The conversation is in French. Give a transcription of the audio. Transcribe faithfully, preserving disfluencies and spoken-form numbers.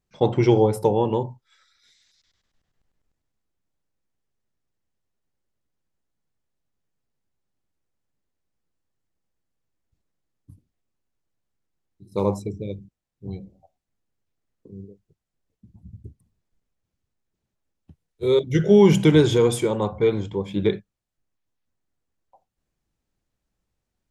Prends toujours au restaurant, non? Salade, c'est ça. Oui. Euh, du coup, je te laisse, j'ai reçu un appel, je dois filer.